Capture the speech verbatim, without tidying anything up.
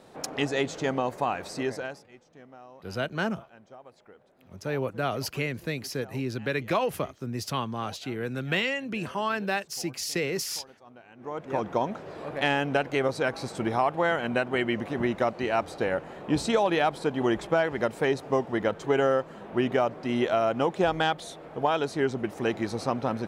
is H T M L five, C S S, H T M L. Does that matter? And JavaScript. I'll tell you what does. Cam thinks that he is a better golfer than this time last year, and the man behind that success under Android called Gonk, okay. And that gave us access to the hardware, and that way we became, we got the apps there. You see all the apps that you would expect. We got Facebook, we got Twitter, we got the uh, Nokia maps. The wireless here is a bit flaky, so sometimes it